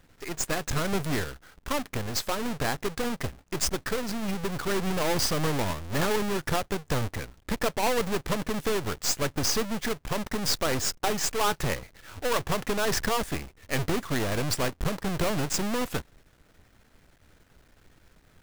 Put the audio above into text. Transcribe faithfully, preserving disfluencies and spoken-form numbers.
It's that time of year. Pumpkin is finally back at Dunkin'. It's the cozy you've been craving all summer long, now in your cup at Dunkin'. Pick up all of your pumpkin favorites, like the signature pumpkin spice iced latte, or a pumpkin iced coffee, and bakery items like pumpkin donuts and muffins.